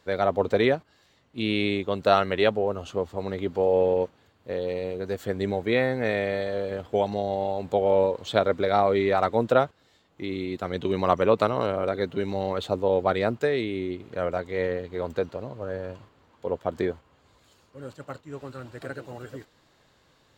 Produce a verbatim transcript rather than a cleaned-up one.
de cara a portería. Y contra Almería, pues bueno, fue un equipo eh, que defendimos bien, eh, jugamos un poco, o sea, replegado y a la contra. Y también tuvimos la pelota, ¿no? La verdad que tuvimos esas dos variantes y la verdad que, que contento, ¿no? Por, por los partidos. Bueno, este partido contra Antequera, ¿qué podemos decir?